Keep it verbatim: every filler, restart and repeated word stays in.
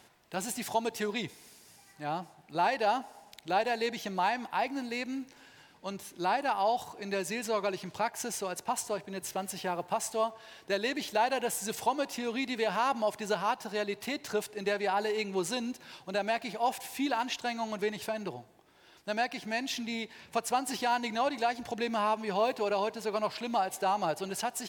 Das ist die fromme Theorie. Ja, leider, leider lebe ich in meinem eigenen Leben und leider auch in der seelsorgerlichen Praxis, so als Pastor, ich bin jetzt zwanzig Jahre Pastor, da erlebe ich leider, dass diese fromme Theorie, die wir haben, auf diese harte Realität trifft, in der wir alle irgendwo sind. Und da merke ich oft viel Anstrengung und wenig Veränderung. Da merke ich Menschen, die vor zwanzig Jahren genau die gleichen Probleme haben wie heute oder heute sogar noch schlimmer als damals. Und es hat sich